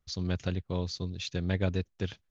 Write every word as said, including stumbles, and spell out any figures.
olsun, Metallica olsun, işte Megadeth'tir.